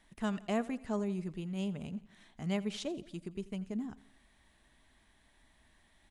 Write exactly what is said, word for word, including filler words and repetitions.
come every color you could be naming and every shape you could be thinking up.